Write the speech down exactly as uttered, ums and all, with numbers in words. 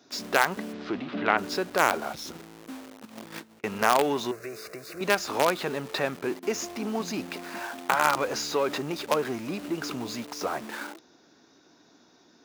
Dank für die Pflanze dalassen. Genauso wichtig wie das Räuchern im Tempel ist die Musik, aber es sollte nicht eure Lieblingsmusik sein,